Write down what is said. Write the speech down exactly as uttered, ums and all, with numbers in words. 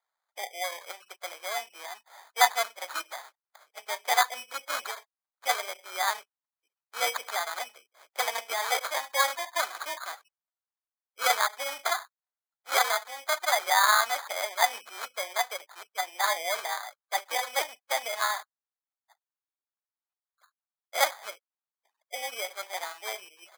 el, el que te le decían, la sorpresita. Entonces era un pitillo que le metían leche, claramente, que le metían leche en polvo con azúcar. Y en la punta, y en la punta traía, no sé, una liguita, una cerquita, una vela, cualquier pendejada. Ese, esos viejos eran delicia.